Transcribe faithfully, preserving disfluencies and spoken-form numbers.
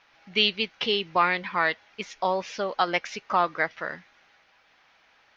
David K. Barnhart is also a lexicographer.